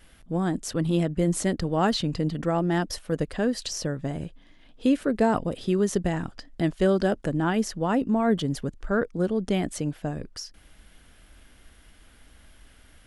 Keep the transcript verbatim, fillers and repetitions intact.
Once, when he had been sent to Washington to draw maps for the Coast Survey, he forgot what he was about and filled up the nice white margins with pert little dancing folks.